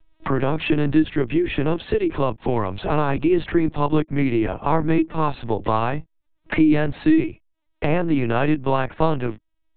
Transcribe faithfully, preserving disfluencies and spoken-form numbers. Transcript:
Production and distribution of City Club forums on IdeaStream Public Media are made possible by P N C and the United Black Fund of